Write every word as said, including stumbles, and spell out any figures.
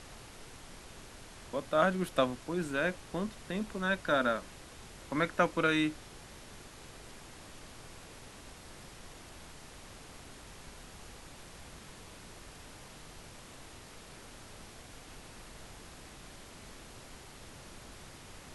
Boa tarde, Gustavo. Pois é, quanto tempo, né, cara? Como é que tá por aí?